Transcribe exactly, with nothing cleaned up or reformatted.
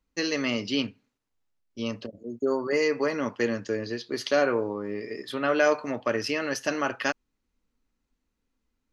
el de Medellín. Y entonces yo ve, bueno, pero entonces, pues claro, eh, es un hablado como parecido, no es tan marcado.